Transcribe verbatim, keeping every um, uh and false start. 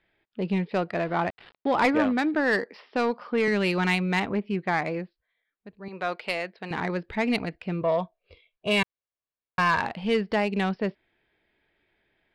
Like, you can feel good about it. Well, I yeah. remember so clearly when I met with you guys with Rainbow Kids when I was pregnant with Kimball, and uh, his diagnosis